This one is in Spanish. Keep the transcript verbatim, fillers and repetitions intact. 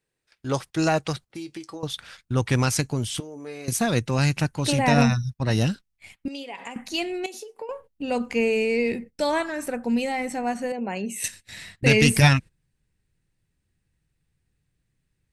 los platos típicos, lo que más se consume, ¿sabe? Todas estas cositas Claro. por allá. Mira, aquí en México lo que toda nuestra comida es a base de maíz. De Es, picar.